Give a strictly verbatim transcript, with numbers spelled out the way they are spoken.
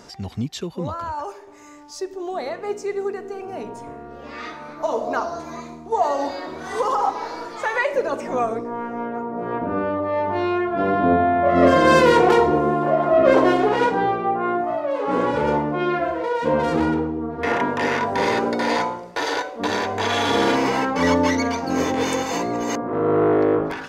Het is nog niet zo gemakkelijk. Wauw, supermooi hè? Weten jullie hoe dat ding heet? Oh, nou, wow, wow. Zij weten dat gewoon.